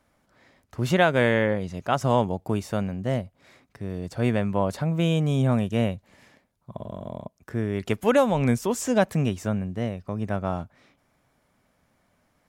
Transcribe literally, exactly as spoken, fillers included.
도시락을 이제 까서 먹고 있었는데 그 저희 멤버 창빈이 형에게 어, 그 이렇게 뿌려 먹는 소스 같은 게 있었는데 거기다가